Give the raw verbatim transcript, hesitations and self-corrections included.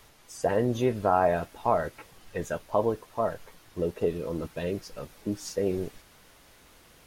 Sanjeevaiah Park is a public park located on the banks of Hussain.